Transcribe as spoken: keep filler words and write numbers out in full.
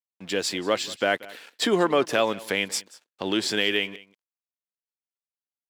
Jessie rushes back to her motel and faints, hallucinating